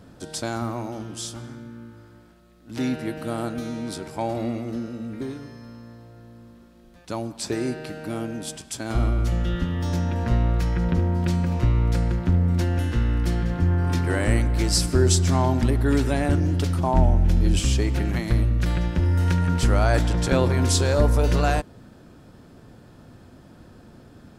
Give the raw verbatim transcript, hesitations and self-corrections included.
The town, son, leave your guns at home, Bill. Don't take your guns to town. He drank his first strong liquor then to calm his shaking hand, and tried to tell himself at last